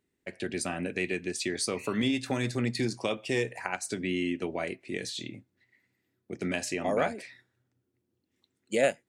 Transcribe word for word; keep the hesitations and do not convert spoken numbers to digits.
vector design that they did this year. So for me, twenty twenty-two's club kit has to be the white P S G with the Messi on the back. Right. Yeah,